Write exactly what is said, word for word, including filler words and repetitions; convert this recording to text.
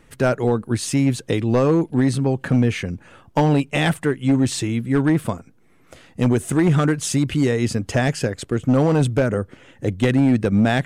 dot org receives a low, reasonable commission only after you receive your refund. And with three hundred C P As and tax experts, no one is better at getting you the maximum